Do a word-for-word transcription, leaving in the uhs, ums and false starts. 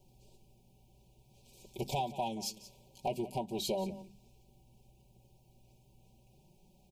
the confines of your comfort zone.